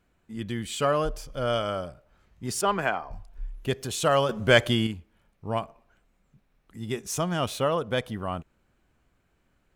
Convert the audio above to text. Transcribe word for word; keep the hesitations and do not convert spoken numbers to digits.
You do Charlotte. Uh, you somehow get to Charlotte, Becky, Ron. You get somehow Charlotte, Becky, Ronda.